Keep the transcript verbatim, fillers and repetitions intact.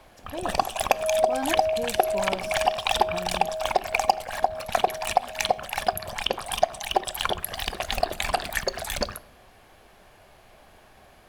Great. Well, the next piece was um,